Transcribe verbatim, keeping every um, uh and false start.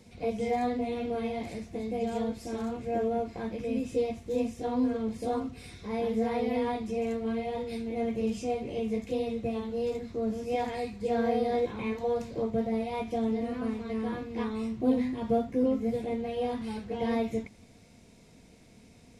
Ezra, Nehemiah, Esther, Job, Psalm, Proverbs, Ecclesiastes, Song of Songs, Isaiah, Jeremiah, Lamentation, Ezekiel, Daniel, Hosea, Joel, Amos, Obadiah, Jonah, Micah, Nahum, Habakkuk, Zephaniah, Haggai.